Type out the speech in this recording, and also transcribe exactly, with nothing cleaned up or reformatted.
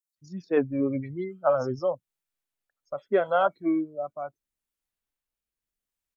Si c'est de revenir à la raison. Parce qu'il y en a que, à part-